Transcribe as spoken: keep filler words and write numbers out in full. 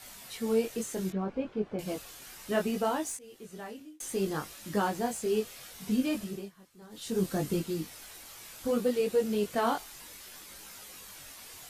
छुए इस समझौते के तहत रविवार से इजरायली सेना गाजा से धीरे धीरे हटना शुरू कर देगी। पूर्व लेबर नेता